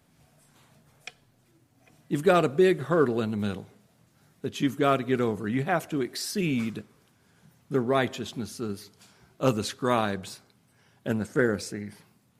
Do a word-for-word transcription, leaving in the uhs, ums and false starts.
You've got a big hurdle in the middle that you've got to get over. You have to exceed the righteousnesses of the scribes and the Pharisees.